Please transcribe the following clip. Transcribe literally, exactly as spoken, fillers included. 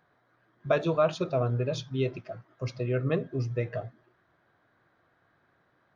Va jugar sota bandera soviètica, posteriorment uzbeka.